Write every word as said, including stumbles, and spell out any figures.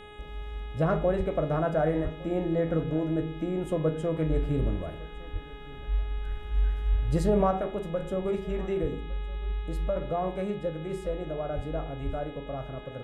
जहां कॉलेज के प्रधानाचार्य ने तीन लीटर दूध में तीन सौ बच्चों के लिए खीर बनवाई, जिसमें मात्र कुछ बच्चों को ही खीर दी गई। इस पर गांव के ही जगदीश सैनी द्वारा जिला अधिकारी को प्रार्थना पत्र